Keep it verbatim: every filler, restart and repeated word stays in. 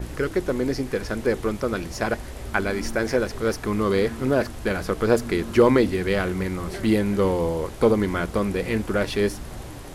Creo que también es interesante de pronto analizar a la distancia las cosas que uno ve. Una de las sorpresas que yo me llevé, al menos viendo todo mi maratón de Entourage, es